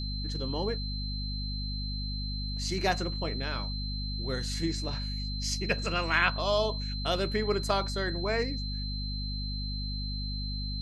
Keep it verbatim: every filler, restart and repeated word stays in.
into the moment. She got to the point now where she's like, she doesn't allow other people to talk certain ways.